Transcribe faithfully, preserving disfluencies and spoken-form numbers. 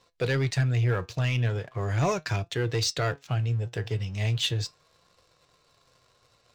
But every time they hear a plane or, the, or a helicopter, they start finding that they're getting anxious.